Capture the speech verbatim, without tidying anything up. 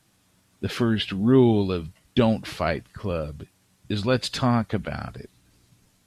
The first rule of Don't Fight Club is let's talk about it.